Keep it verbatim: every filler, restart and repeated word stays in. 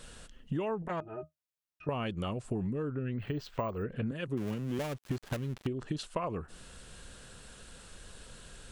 Your brother tried now for murdering his father, and everyone loved his having killed his father.